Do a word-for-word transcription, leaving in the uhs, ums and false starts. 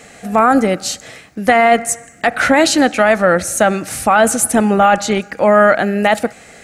advantage that a crash in a driver, some file system logic or a network